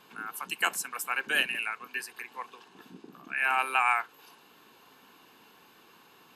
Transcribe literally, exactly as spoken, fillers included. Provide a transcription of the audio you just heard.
faticata, sembra stare bene, la olandese che ricordo è alla